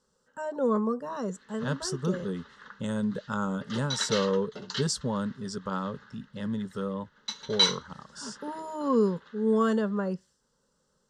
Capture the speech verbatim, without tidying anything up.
uh, normal guys. I Absolutely. Like it. And uh, yeah, so this one is about the Amityville Horror House. Ooh, one of my